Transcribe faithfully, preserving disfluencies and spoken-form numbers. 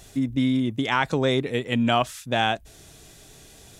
the the accolade enough that